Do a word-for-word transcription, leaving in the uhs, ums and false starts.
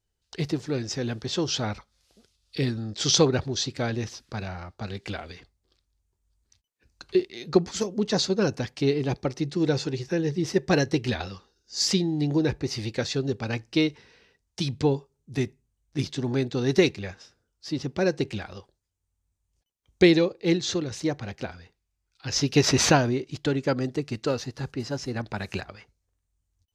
Esta influencia la empezó a usar en sus obras musicales para, para el clave. Eh, eh, compuso muchas sonatas que en las partituras originales dice para teclado, sin ninguna especificación de para qué tipo de, de instrumento de teclas. Se dice para teclado. Pero él solo hacía para clave. Así que se sabe históricamente que todas estas piezas eran para clave.